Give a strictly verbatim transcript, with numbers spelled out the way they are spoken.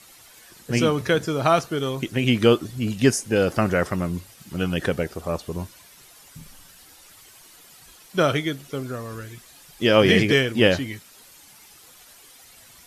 So we cut to the hospital. I think he goes. He gets the thumb drive from him, and then they cut back to the hospital. No, he gets the thumb drive already. Yeah, oh yeah, he's he, dead. Yeah. When she gets.